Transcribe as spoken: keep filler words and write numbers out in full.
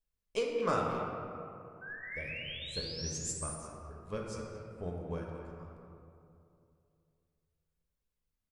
In mum. Then, said Missus Spartan, reversing the former word of command.